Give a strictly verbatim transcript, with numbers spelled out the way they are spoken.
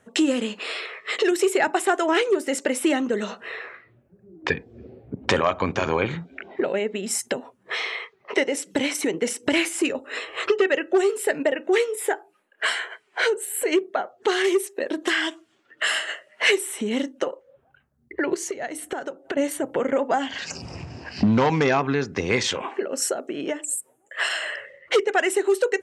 quiere. Lucy se ha pasado años despreciándolo. ¿Te, te lo ha contado él? Lo he visto. De desprecio en desprecio. De vergüenza en vergüenza. Sí, papá, es verdad. Es cierto. Lucy ha estado presa por robar. No me hables de eso. Lo sabías. ¿Y te parece justo que